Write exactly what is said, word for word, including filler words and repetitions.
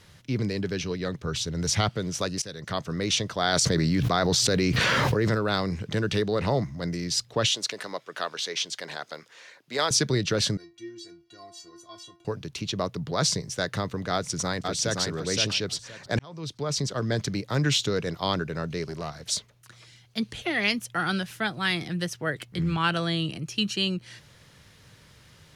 even the individual young person. And this happens, like you said, in confirmation class, maybe youth Bible study, or even around a dinner table at home when these questions can come up or conversations can happen. Beyond simply addressing the do's and don'ts, though, it's also important to teach about the blessings that come from God's design for God's sex design and relationships sex, and how those blessings are meant to be understood and honored in our daily lives. And parents are on the front line of this work in mm. modeling and teaching